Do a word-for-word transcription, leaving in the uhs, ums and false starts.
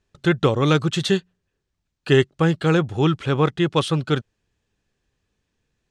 ମତେ ଡର ଲାଗୁଚି ଯେ କେକ୍ ପାଇଁ କାଳେ ଭୁଲ୍ ଫ୍ଲେଭରଟିଏ ପସନ୍ଦ କରି...